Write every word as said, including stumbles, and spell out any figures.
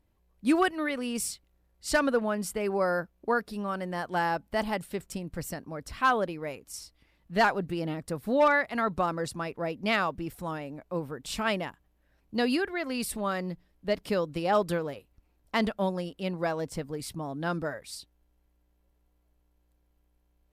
You wouldn't release some of the ones they were working on in that lab that had fifteen percent mortality rates. That would be an act of war, and our bombers might right now be flying over China. No, you'd release one that killed the elderly, and only in relatively small numbers.